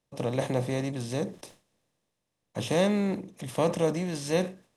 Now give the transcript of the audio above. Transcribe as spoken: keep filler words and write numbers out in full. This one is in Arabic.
الفترة اللي احنا فيها دي بالذات، عشان الفترة دي بالذات